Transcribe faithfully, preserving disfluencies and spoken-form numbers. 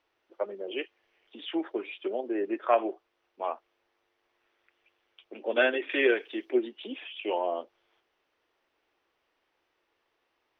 aménagé, qui souffre justement des, des travaux. Voilà. Donc on a un effet qui est positif sur un,